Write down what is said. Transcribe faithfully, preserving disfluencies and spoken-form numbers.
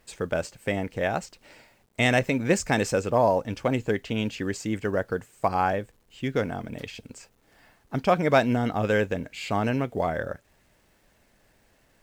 for Best Fan Cast. And I think this kind of says it all. In twenty thirteen, she received a record five Hugo nominations. I'm talking about none other than Seanan McGuire.